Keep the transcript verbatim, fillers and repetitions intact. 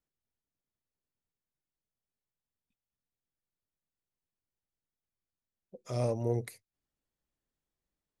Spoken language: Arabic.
اه ممكن.